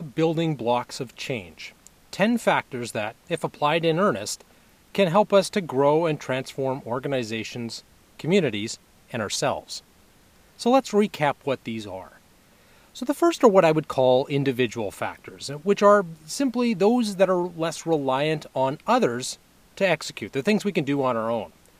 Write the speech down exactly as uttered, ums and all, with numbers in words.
building blocks of change. ten factors that, if applied in earnest, can help us to grow and transform organizations, communities, and ourselves. So let's recap what these are. So the first are what I would call individual factors, which are simply those that are less reliant on others to execute. They're things we can do on our own.